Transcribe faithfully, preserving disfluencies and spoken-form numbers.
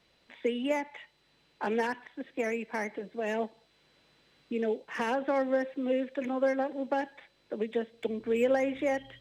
see yet, and that's the scary part as well. You know, has our risk moved another little bit that we just don't realise yet?